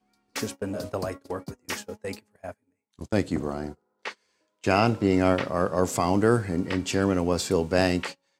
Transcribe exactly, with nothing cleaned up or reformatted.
It's just been a delight to work with you. So thank you for having me. Well, thank you, Brian. John, being our, our, our founder and, and chairman of Westfield Bank,